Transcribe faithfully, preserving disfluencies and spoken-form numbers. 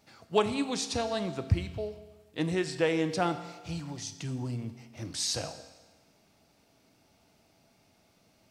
What he was telling the people in his day and time, he was doing himself.